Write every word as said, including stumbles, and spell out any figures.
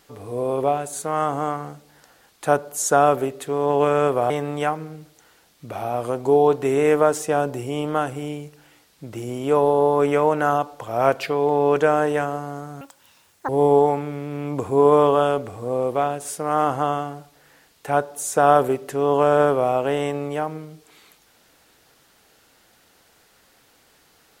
Bhuva Swaha Tatsaviturvarenyam Bhargo Devasya Dhimahi Dhiyo Yona Prachodaya. Om Bhurabhuva Swaha Tatsaviturvarenyam